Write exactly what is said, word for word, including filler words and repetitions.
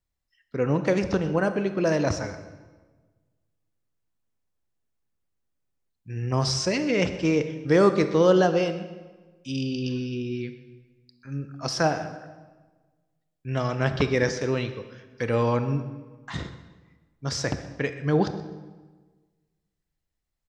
pero nunca he visto ninguna película de la saga. No sé, es que veo que todos la ven y, mm, o sea, no, no es que quiera ser único, pero mm, no sé, pero me gusta.